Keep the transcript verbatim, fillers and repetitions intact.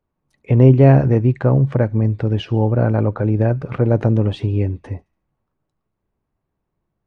En ella dedica un fragmento de su obra a la localidad relatando lo siguiente.